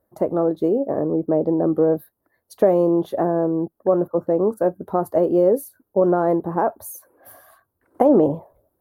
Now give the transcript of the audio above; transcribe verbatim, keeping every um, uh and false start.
technology, and we've made a number of strange and wonderful things over the past eight years, or nine perhaps. Amy.